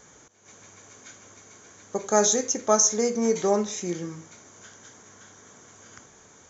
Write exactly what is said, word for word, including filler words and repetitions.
покажите последний дон фильм